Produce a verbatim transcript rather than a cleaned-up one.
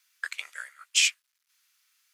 working very much.